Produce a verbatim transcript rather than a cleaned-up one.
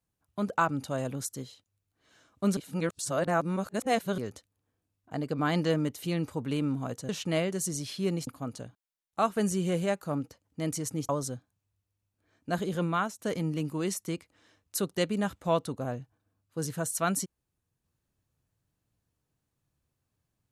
und abenteuerlustig. Unsere Pseudo haben noch verfehlt. Eine Gemeinde mit vielen Problemen heute. Schnell, dass sie sich hier nicht konnte. Auch wenn sie hierher kommt, nennt sie es nicht Hause. Nach ihrem Master in Linguistik zog Debbie nach Portugal, wo sie fast zwanzig